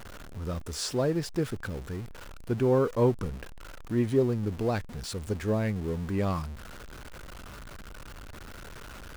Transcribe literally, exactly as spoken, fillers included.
Without the slightest difficulty, the door opened, revealing the blackness of the drawing-room beyond.